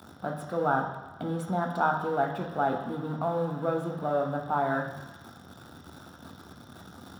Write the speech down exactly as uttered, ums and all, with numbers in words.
Let's go up. And he snapped off the electric light, leaving only the rosy glow of the fire.